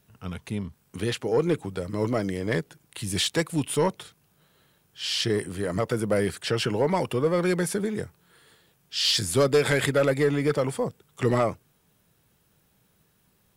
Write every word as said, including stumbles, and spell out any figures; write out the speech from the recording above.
ענקים. ויש פה עוד נקודה מאוד מעניינת, כי זה שתי קבוצות, ש... ואמרת את זה בהקשר של רומא, אותו דבר לגבי סביליה, שזו הדרך היחידה להגיע לליגת האלופות. כלומר,